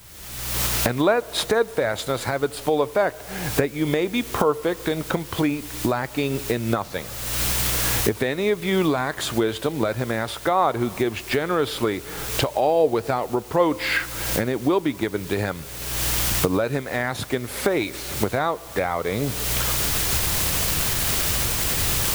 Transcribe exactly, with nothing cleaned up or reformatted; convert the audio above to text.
And let steadfastness have its full effect, that you may be perfect and complete, lacking in nothing. If any of you lacks wisdom, let him ask God, who gives generously to all without reproach, and it will be given to him. But let him ask in faith, without doubting.